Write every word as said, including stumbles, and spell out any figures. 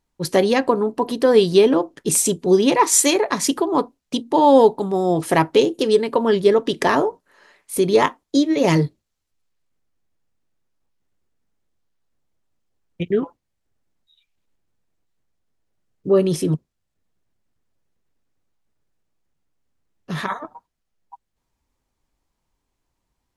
gustaría con un poquito de hielo. Y si pudiera ser así como tipo como frappé, que viene como el hielo picado, sería ideal. Bueno, buenísimo. Ajá.